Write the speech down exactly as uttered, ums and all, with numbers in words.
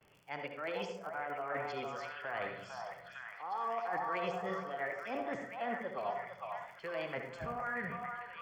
and the grace of our Lord Jesus Christ. All are graces that are indispensable to a mature